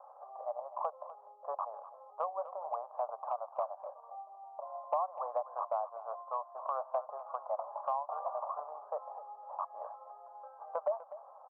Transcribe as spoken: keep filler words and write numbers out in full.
any equipment. Good news, though lifting weights has a ton of benefits. Body weight exercises are still super effective for getting stronger and improving fitness here. The best